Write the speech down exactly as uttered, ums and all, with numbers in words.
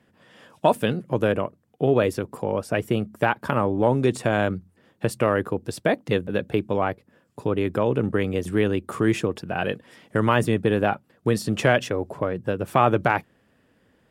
Often, although not always, of course, I think that kind of longer-term historical perspective that people like Claudia Goldin bring is really crucial to that. It, it reminds me a bit of that Winston Churchill quote, that the farther back